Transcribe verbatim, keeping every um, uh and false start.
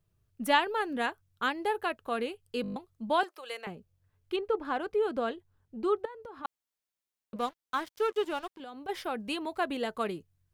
জার্মানরা undercut করে এবং বল তুলে নেয়, কিন্তু ভারতীয় দল দুর্দান্ত হাওয়ায় এবং আশ্চর্যজনক লম্বা শট দিয়ে মোকাবিলা করে।